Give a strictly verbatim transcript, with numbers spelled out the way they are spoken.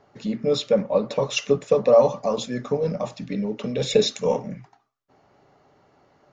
Ergebnis beim Alltagsspritverbrauch Auswirkungen auf die Benotung der Testwagen.